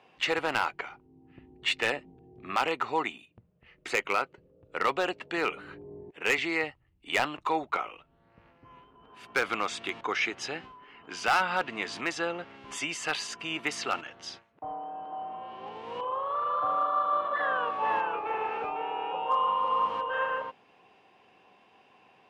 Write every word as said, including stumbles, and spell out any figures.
Červenáka. Čte Marek Holý. Překlad Robert Pilch. Režie Jan Koukal. V pevnosti Košice záhadně zmizel císařský vyslanec.